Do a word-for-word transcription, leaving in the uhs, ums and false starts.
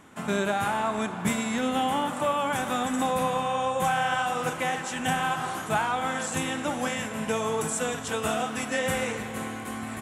that I would be alone forevermore. Wow, look at you now, flowers in the window, it's such a lovely day.